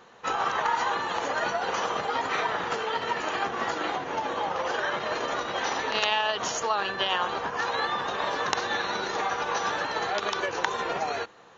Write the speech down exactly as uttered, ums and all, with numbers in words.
Yeah, it's slowing down.